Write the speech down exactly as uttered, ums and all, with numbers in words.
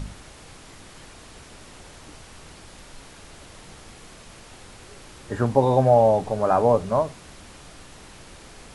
Es un poco como, como la voz, ¿no?